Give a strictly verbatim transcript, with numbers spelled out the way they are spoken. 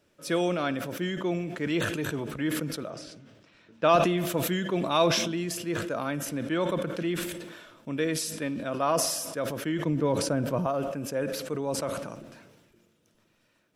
eine Verfügung gerichtlich überprüfen zu lassen. Da die Verfügung ausschließlich der einzelne Bürger betrifft und es den Erlass der Verfügung durch sein Verhalten selbst verursacht hat.